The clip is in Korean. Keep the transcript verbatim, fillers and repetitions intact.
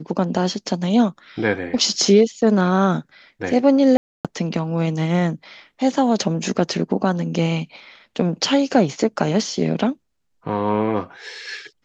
두고 간다 하셨잖아요. 네네. 혹시 지에스나 네. 세븐일레븐 같은 경우에는 회사와 점주가 들고 가는 게 좀 차이가 있을까요, 씨유랑? 아,